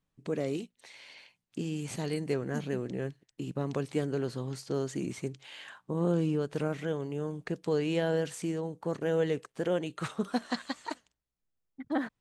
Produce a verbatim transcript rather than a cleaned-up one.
por ahí y salen de una Ujú. reunión y van volteando los ojos todos y dicen, ¡ay, otra reunión que podía haber sido un correo electrónico!